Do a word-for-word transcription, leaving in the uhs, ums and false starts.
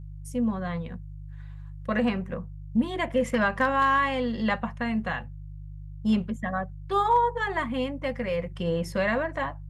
muchísimo daño. Por ejemplo, mira que se va a acabar el- la pasta dental. Y empezaba toda la gente a creer que eso era verdad